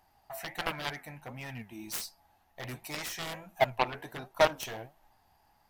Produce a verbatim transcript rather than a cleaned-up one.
African American communities, education and political culture.